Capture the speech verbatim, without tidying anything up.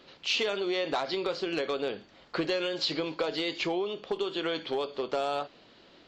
취한 후에 낮은 것을 내거늘 그대는 지금까지 좋은 포도주를 두었도다.